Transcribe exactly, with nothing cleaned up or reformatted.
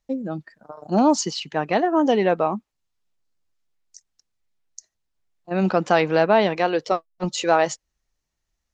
Oui, donc, euh, non, non, c'est super galère hein, d'aller là-bas, hein. Et même quand tu arrives là-bas, ils regardent le temps que tu vas rester.